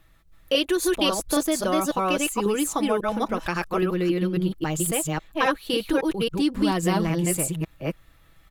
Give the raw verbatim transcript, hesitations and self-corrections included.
এইটো স্পষ্ট যে দৰ্শকে চিঞৰি সমৰ্থন প্ৰকাশ কৰিবলৈ অনুমতি পাইছে আৰু সেইটো অতি ভুৱা যেন লাগিছে।